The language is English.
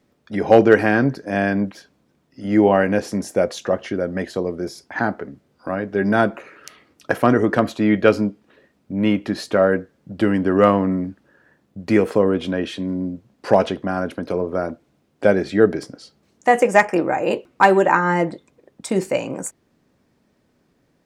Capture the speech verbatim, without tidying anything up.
you hold their hand, and you are in essence that structure that makes all of this happen, right? They're not, a funder who comes to you doesn't need to start doing their own deal flow origination, project management, all of that. That is your business. That's exactly right. I would add two things.